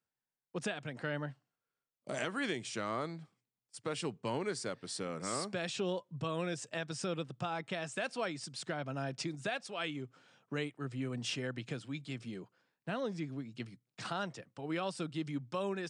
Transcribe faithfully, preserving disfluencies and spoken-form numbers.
What's happening, Kramer? Uh, everything, Sean. Special bonus episode, huh? Special bonus episode of the podcast. That's why you subscribe on iTunes. That's why you rate, review, and share, because we give you, not only do we give you content, but we also give you bonus